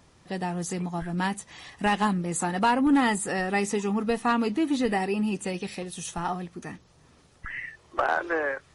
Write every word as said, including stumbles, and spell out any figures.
در حوزه مقاومت رقم بزنه. برامون از رئیس جمهور بفرمایید، به ویژه در این حیطه‌ای که خیلی توش فعال بودن. بله،